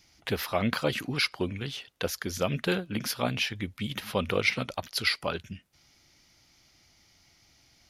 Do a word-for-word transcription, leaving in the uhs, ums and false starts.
Für Frankreich ursprünglich, das gesamte linksrheinische Gebiet von Deutschland abzuspalten.